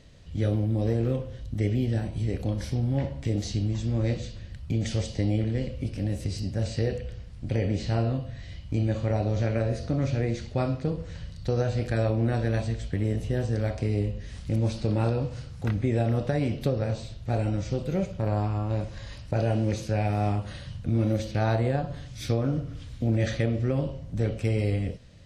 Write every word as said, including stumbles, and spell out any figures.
y a un modelo de vida y de consumo que en sí mismo es insostenible y que necesita ser revisado y mejorado. Os agradezco no sabéis cuánto todas y cada una de las experiencias de las que hemos tomado cumplida nota, y todas para nosotros, para, para nuestra, nuestra área, son un ejemplo del que